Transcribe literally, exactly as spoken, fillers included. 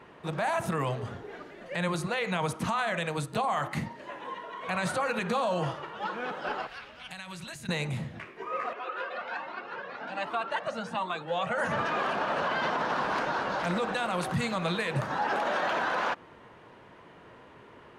the bathroom, and it was late, and I was tired, and it was dark, and I started to go, and I was listening, and I thought, that doesn't sound like water. I looked down, I was peeing on the lid.